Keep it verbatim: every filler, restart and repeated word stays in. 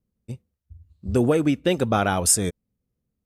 the way we think about ourselves.